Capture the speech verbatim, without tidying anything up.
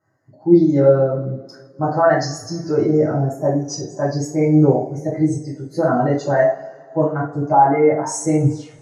in cui eh, Macron ha gestito e eh, sta, sta gestendo questa crisi istituzionale, cioè con una totale assenza